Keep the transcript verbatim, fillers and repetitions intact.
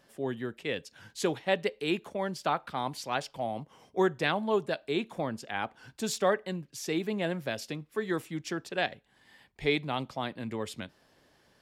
for your kids. So head to acorns.com slash calm or download the Acorns app to start in saving and investing for your future today. Paid non-client endorsement.